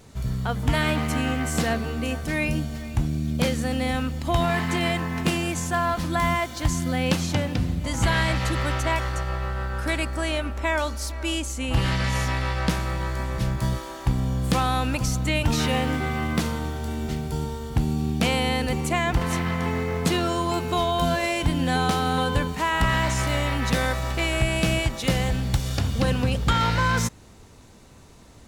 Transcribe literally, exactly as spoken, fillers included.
of nineteen seventy-three is an important piece of legislation designed to protect critically imperiled species from extinction in an attempt to avoid another passenger pigeon when we almost